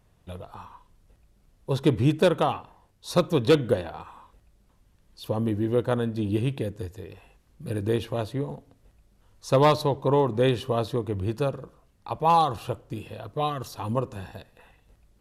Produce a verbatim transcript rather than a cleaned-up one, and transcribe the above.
लगा, उसके भीतर का सत्व जग गया। स्वामी विवेकानंद जी यही कहते थे, मेरे देशवासियों, सवा सौ करोड़ देशवासियों के भीतर अपार शक्ति है, अपार सामर्थ्य है।